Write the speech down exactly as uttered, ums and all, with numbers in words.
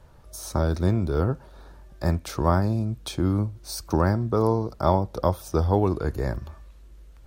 cylinder and trying to scramble out of the hole again.